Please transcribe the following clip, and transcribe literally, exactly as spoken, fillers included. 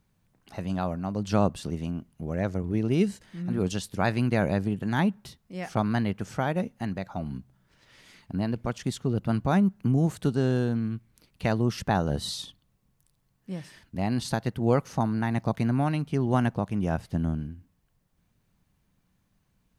having our normal jobs, living wherever we live, mm-hmm. and we were just driving there every night yeah. from Monday to Friday and back home. And then the Portuguese school at one point moved to the um, Queluz Palace. Yes. Then started to work from nine o'clock in the morning till one o'clock in the afternoon.